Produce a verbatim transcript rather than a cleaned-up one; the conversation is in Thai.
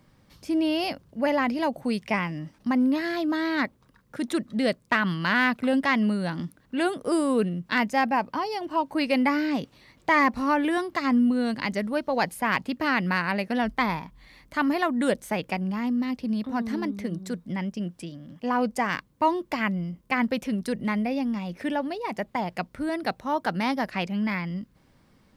ทีนี้เวลาที่เราคุยกันมันง่ายมากคือจุดเดือดต่ำมากเรื่องการเมืองเรื่องอื่นอาจจะแบบเอ้ยยังพอคุยกันได้แต่พอเรื่องการเมืองอาจจะด้วยประวัติศาสตร์ที่ผ่านมาอะไรก็แล้วแต่ทำให้เราเดือดใส่กันง่ายมากทีนี้พอถ้ามันถึงจุดนั้นจริงๆเราจะป้องกันการไปถึงจุดนั้นได้ยังไงคือเราไม่อยากจะแตกกับเพื่อนกับพ่อกับแม่กับใครทั้งนั้น